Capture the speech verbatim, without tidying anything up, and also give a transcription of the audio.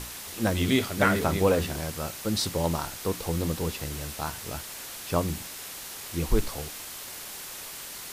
那你那反过来想呀，对吧？奔驰、宝马都投那么多钱研发，对吧？小米也会投，